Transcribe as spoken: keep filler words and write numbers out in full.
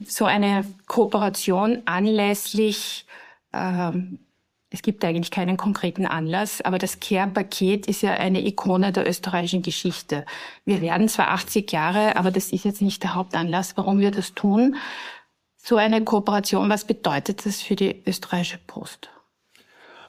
so eine Kooperation anlässlich, äh, es gibt eigentlich keinen konkreten Anlass, aber das Care-Paket ist ja eine Ikone der österreichischen Geschichte. Wir werden zwar achtzig Jahre, aber das ist jetzt nicht der Hauptanlass, warum wir das tun. So eine Kooperation, was bedeutet das für die österreichische Post?